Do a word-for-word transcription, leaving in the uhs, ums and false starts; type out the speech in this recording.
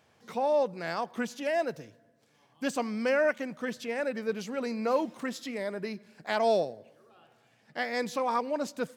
called now Christianity. This American Christianity that is really no Christianity at all. And so I want us to